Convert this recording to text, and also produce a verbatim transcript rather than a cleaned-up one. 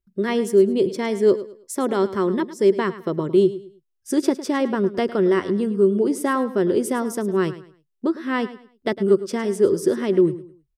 ngay dưới miệng chai rượu, sau đó tháo nắp giấy bạc và bỏ đi. Giữ chặt chai bằng tay còn lại nhưng hướng mũi dao và lưỡi dao ra ngoài. Bước hai. Đặt ngược chai rượu giữa hai đùi.